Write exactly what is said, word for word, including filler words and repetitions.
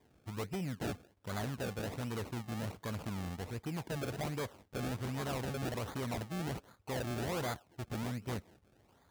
depinta con la interpretación de los últimos conocimientos. Estuvimos conversando con la señora Aurora Rocío Martínez, coordinadora justamente